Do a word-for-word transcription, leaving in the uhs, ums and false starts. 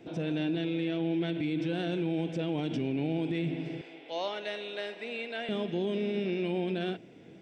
لنا اليوم بجالوت وجنوده قال الذين يظنون